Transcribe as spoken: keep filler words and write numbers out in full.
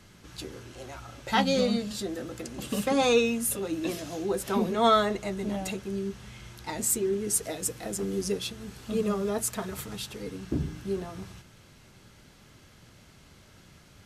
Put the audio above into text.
you know, package, mm-hmm. and they're looking at your face, or, you know, what's going on, and they're yeah. not taking you as serious as, as a musician. Mm-hmm. You know, that's kind of frustrating, you know.